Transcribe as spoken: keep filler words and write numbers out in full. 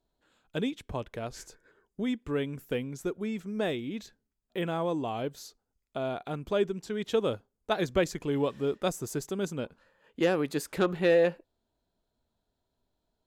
And each podcast, we bring things that we've made in our lives uh, and play them to each other. That is basically what the that's the system, isn't it? Yeah, we just come here